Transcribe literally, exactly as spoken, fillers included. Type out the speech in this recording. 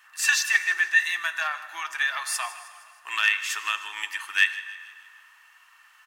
چ شتێک دەبێت ئێمەدا بگۆڕدرێ ئەو ساڵ؟ وەڵای ئینشەڵا بە ئومیدی خودای